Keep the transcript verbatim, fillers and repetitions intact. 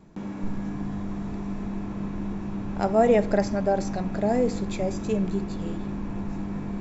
авария в краснодарском крае с участием детей